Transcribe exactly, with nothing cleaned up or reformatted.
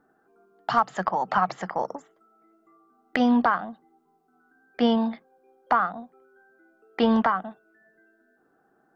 popsicle, popsicles. 冰棒，冰棒，冰棒。